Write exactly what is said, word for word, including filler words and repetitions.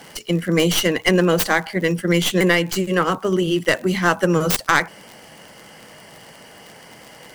information and the most accurate information. And I do not believe that we have the most accurate